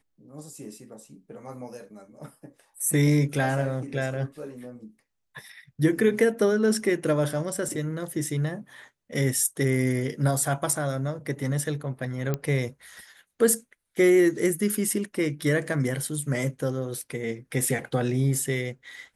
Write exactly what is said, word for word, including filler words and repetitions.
no sé si decirlo así, pero más modernas, ¿no? Sí, Más claro, ágiles, con claro. otra dinámica. Yo creo que a todos los que trabajamos así en una oficina, este, nos ha pasado, ¿no? Que tienes el compañero que, pues, que es difícil que quiera cambiar sus métodos, que, que se actualice.